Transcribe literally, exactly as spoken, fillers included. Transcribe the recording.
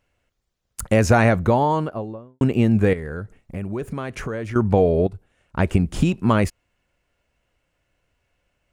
As I have gone alone in there, and with my treasure bold, I can keep my